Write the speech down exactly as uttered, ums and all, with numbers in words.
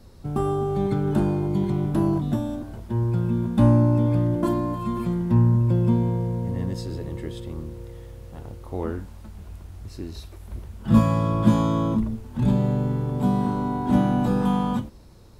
And then this is an interesting uh, chord. This is